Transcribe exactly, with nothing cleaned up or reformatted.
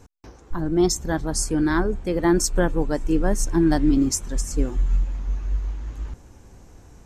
El mestre racional té grans prerrogatives en l'administració.